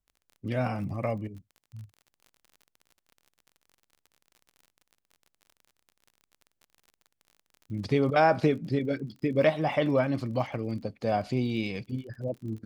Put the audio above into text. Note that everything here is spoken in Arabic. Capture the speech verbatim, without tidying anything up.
يا نهار أبيض! بتبقى بقى بت بتبقى بتبقى رحلة حلوة يعني في البحر وأنت بتاع في في حاجات